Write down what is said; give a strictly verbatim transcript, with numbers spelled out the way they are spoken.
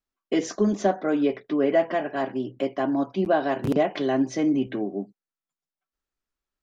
Hezkuntza proiektu erakargarri eta motibagarriak lantzen ditugu.